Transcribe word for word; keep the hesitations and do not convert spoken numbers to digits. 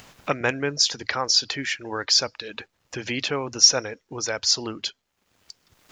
Amendments to the Constitution were accepted; the veto of the Senate was absolute.